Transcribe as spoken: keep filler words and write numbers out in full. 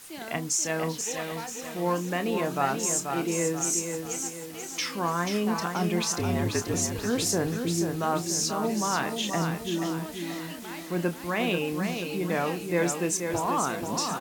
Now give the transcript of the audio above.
And so, for many of us, it is trying to understand that this person who you love so much, and who, for the brain, you know, there's this bond.